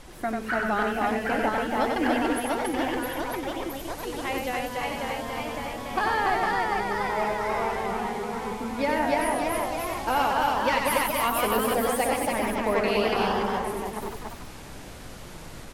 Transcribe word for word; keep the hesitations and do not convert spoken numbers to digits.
From Parvani. Welcome, ladies. Hi, Jai. Hi. Yeah, yeah, yeah. Oh, yeah, yeah. Awesome. This is our second time recording.